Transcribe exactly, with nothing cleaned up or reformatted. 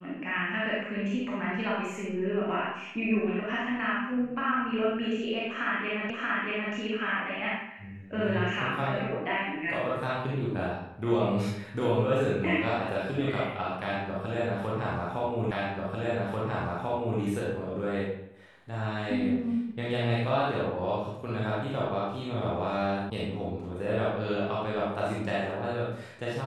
เหมือนกัน ถ้าเกิดพื้นที่ตรงนั้นที่เราไปซื้อแบบว่าอยู่ ๆ มันก็พัฒนาปุ้งปั้ง มีรถบีทีเอสผ่าน เอ็ม อาร์ ที ผ่าน อะไรเงี้ย เออ อืม ราคาค่อนขมัน้าง กระโดดได้เหมือนกัก็น ค่อนข้างขึ้นอยู่กับดวง ดวงด้วยส่วนหนึ่ง ก็อาจจะขึ้นอยู่กับ อ่า การแบบ เขาเรียกอะไรนะ ค้นหาข้อมูล การแบบ เขาเรียกอะไรนะ ค้นหาข้อมูล รีเซิร์ช ของเราด้วย ได้ อืม ยัง ยังไงก็เดี๋ยวขอบคุณนะครับที่แบบว่าพี่มาแบบว่าเห็นผม ผมจะได้แบบ เออ เอาไปแบบตัดสินใจแล้วว่าแบบจะ เช่า